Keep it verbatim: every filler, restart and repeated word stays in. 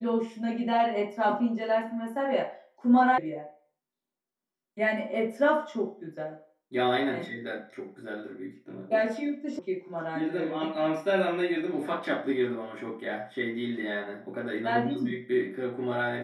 hoşuna gider, etrafı incelersin vesaire ya. Kumaray bir yer. Yani etraf çok güzel. Ya aynen evet. Şeyler çok güzeldir büyük ihtimalle. Gerçi yurt dışı ki kumarhane. Girdim Amsterdam'da girdim, ufak çaplı girdim ama çok ya. Şey değildi yani. O kadar inanılmaz ben... büyük bir kumarhane